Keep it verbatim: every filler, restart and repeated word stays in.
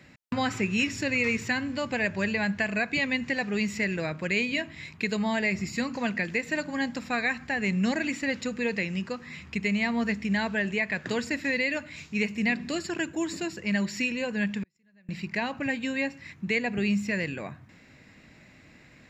Vamos a seguir solidarizando para poder levantar rápidamente la provincia del Loa. Por ello, que he tomado la decisión como alcaldesa de la comuna de Antofagasta de no realizar el show pirotécnico que teníamos destinado para el día catorce de febrero y destinar todos esos recursos en auxilio de nuestros vecinos damnificados por las lluvias de la provincia del Loa.